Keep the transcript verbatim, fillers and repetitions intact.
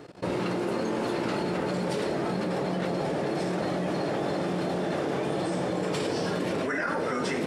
We're now approaching